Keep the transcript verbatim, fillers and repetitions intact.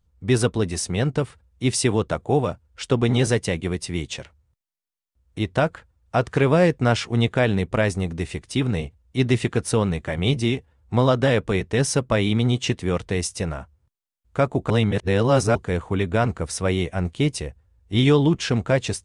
без аплодисментов и всего такого, чтобы не затягивать вечер. Итак, открывает наш уникальный праздник дефективной и дефекационной комедии молодая поэтесса по имени Четвертая стена. Как уклеймила жалкая хулиганка в своей анкете, ее лучшим качеством